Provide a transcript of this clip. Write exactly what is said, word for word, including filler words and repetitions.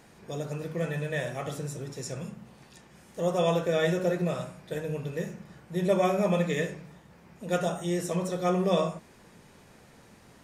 వాళ్ళకందరికీ కూడా నిన్ననే ఆర్డర్స్ అని సర్వీస్ చేశాము. తర్వాత వాళ్ళకి ఐదో తారీఖున ట్రైనింగ్ ఉంటుంది. దీంట్లో భాగంగా మనకి గత ఈ సంవత్సర కాలంలో